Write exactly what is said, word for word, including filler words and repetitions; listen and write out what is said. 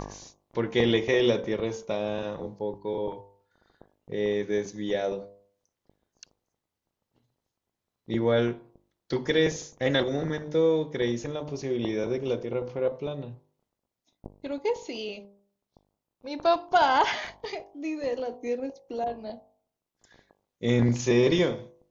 porque el eje de la Tierra está un poco eh, desviado. Igual, ¿tú crees, en algún momento creíste en la posibilidad de que la Tierra fuera plana? Creo que sí. Mi papá dice la Tierra es plana. ¿En serio?